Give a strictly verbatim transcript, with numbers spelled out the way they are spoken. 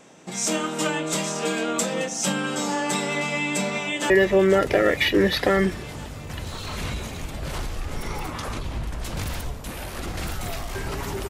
It is on that direction this time.